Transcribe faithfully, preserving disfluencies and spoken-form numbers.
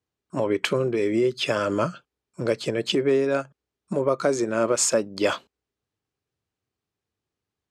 mu bitundu eby'ekyama nga kino kibeera mu bakazi n'abasajja.